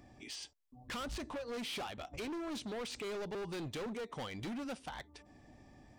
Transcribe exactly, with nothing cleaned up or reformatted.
Consequently, Shiba Inu is more scalable than Dogecoin due to the fact